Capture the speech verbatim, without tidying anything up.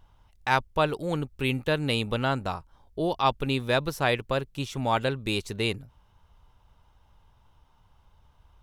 Apple हून printer नेईं बनांदा, ओह् अपनी वैबसाइट पर किश मॉडल बेचदे न।